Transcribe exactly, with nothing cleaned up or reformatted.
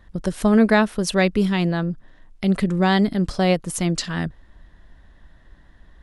but the phonograph was right behind them and could run and play at the same time.